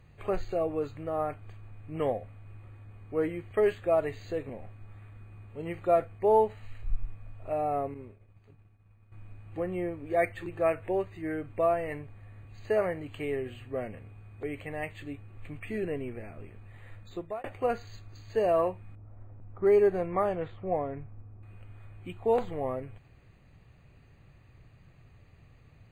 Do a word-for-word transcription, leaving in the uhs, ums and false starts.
plus cell was not null, where you first got a signal. When you've got both, um, when you actually got both your buy and sell indicators running, where you can actually compute any value. So buy plus sell greater than minus one equals one.